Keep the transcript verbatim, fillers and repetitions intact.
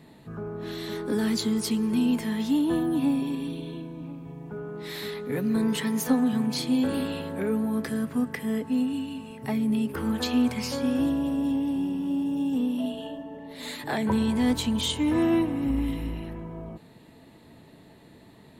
来致敬你的阴影，人们传颂勇气，而我可不可以爱你孤寂的心，爱你的情绪，